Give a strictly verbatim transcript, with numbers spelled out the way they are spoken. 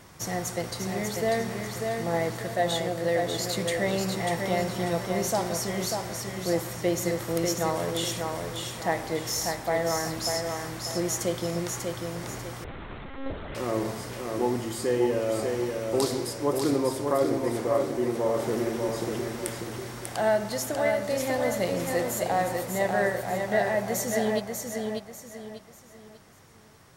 I spent two years there. My profession over there was to train Afghan female police officers with basic police knowledge, tactics, firearms, police takings. Um, what would you say, uh, what was, what's been the most surprising thing about being involved in the Uh, just the way that they handle things. It's, I've never, I've never, this is a unique, this is a unique, this is a unique, this is a unique.